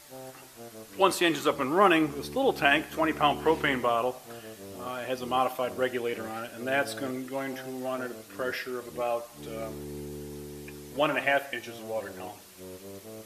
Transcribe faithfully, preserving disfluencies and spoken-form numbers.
Once the engine's up and running, this little tank, twenty pound propane bottle, uh, has a modified regulator on it, and that's going, going to run at a pressure of about um, one and a half inches of water gallon.